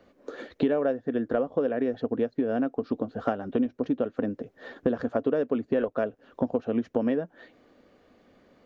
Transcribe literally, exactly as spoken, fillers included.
Quiero agradecer el trabajo del área de seguridad ciudadana con su concejal, Antonio Espósito, al frente, de la jefatura de policía local, con José Luis Pomeda,